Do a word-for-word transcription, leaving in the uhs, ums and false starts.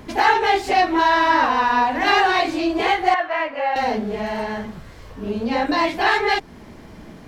Tamashema na lojinha da bagulha, minha mas